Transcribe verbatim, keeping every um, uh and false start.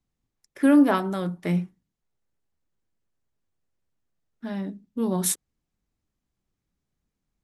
그런 게 안 나왔대. 네. 그리고 막